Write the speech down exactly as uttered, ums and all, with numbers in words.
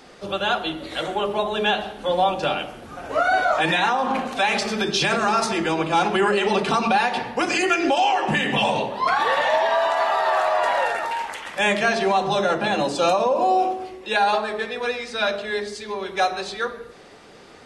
For that, we everyone have probably met for a long time. And now, thanks to the generosity of Ilmicon, we were able to come back with even more people! And guys, you want to plug our panel, so... Yeah, if anybody's uh, curious to see what we've got this year,